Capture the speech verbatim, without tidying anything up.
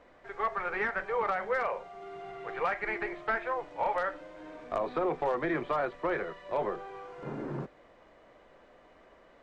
To go up into the air to do what I will. Would you like anything special? Over. I'll settle for a medium-sized freighter. Over.